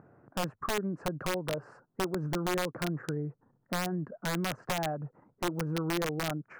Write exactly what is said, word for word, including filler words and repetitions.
As Prudence had told us, it was the real country, and, I must add, it was a real lunch.